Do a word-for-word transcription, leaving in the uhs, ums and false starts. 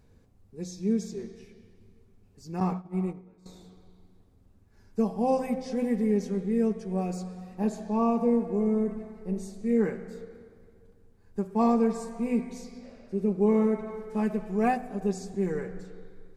This usage is not meaningless. The Holy Trinity is revealed to us as Father, Word, and Spirit. The Father speaks through the Word by the breath of the Spirit.